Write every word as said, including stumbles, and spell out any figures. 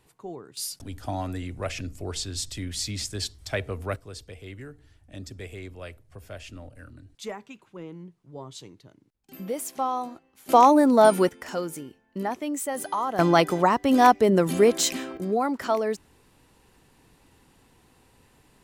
Of course. We call on the Russian forces to cease this type of reckless behavior and to behave like professional airmen. Jackie Quinn, Washington. This fall, fall in love with cozy. Nothing says autumn like wrapping up in the rich, warm colors